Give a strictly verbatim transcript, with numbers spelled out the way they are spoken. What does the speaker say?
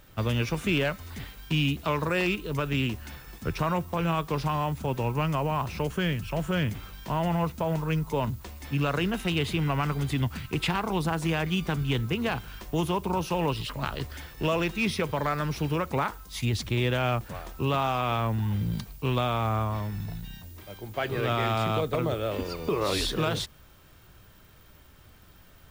a doña Sofia, i el rei va dir: echaros para allá que os hagan fotos, venga, va, Sofi, Sofi, vámonos para un rincón. Y la reina feia així amb la mano como diciendo: echarlos hacia allí también, venga, vosotros solos. I esclar, la Letícia parlant amb soltura, clar, si és que era la... la... la companya d'aquell xicot, home, del... La...